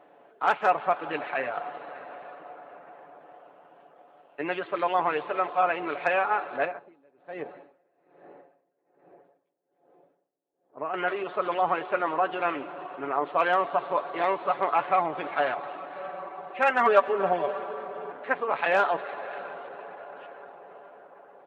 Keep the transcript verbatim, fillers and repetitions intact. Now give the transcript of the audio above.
أثر فقد الحياء. النبي صلى الله عليه وسلم قال إن الحياء لا يأتي إلا بخير. رأى النبي صلى الله عليه وسلم رجلا من الأنصار ينصح, ينصح أخاه في الحياء، كأنه يقول له كثر حياءك،